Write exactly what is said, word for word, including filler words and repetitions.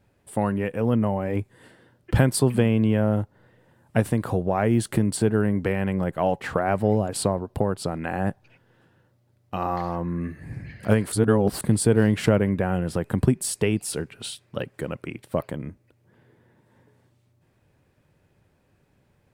California, Illinois, Pennsylvania. I think Hawaii's considering banning like all travel. I saw reports on that. Um, I think Federal's considering shutting down. Is like complete states are just like gonna be fucking